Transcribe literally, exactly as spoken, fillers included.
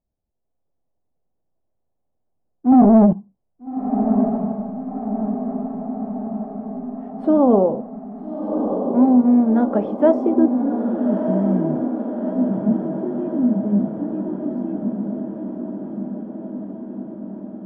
うんうん。そう。うんうん、なんか日差しがうん。暑すぎるので日陰が欲しい。